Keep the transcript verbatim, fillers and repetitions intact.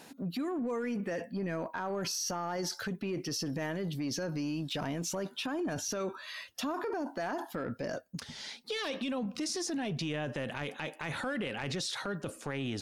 You're worried that, you know, our size could be a disadvantage vis-a-vis giants like China. So talk about that for a bit. Yeah, you know, this is an idea that I, I, I heard it. I just heard the phrase